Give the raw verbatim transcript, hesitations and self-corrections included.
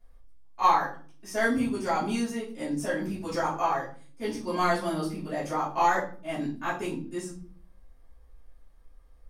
art. Certain people drop music and certain people drop art. Kendrick Lamar is one of those people that drop art, and I think this is